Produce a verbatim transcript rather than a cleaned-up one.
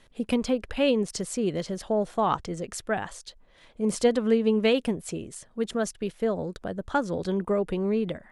He can take pains to see that his whole thought is expressed, instead of leaving vacancies which must be filled by the puzzled and groping reader.